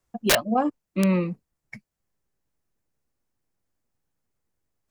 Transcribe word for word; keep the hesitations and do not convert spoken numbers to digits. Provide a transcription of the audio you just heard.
Hấp dẫn quá. Ừ.